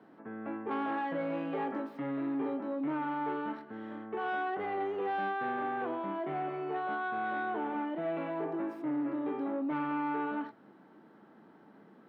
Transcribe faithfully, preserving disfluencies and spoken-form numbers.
Areia do fundo do mar, areia, areia, areia do fundo do mar.